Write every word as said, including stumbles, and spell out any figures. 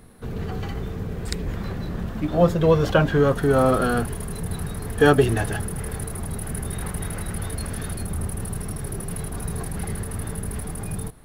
Die große Dose ist dann für, für äh, Hörbehinderte.